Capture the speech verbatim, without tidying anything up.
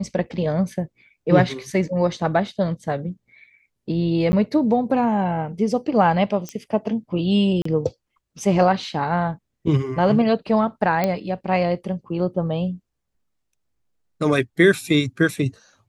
para criança, eu acho que Uhum. vocês vão gostar bastante, sabe? E é muito bom para desopilar, né? Para você ficar tranquilo, você relaxar. Nada Uhum. melhor do que uma praia, e a praia é tranquila também. Não, mas perfeito, perfeito.